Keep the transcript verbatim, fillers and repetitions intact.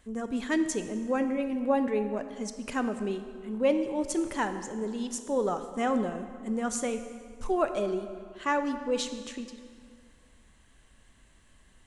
And they'll be hunting and wondering and wondering what has become of me. And when the autumn comes and the leaves fall off, they'll know, and they'll say, "Poor Ellie, how we wish we treated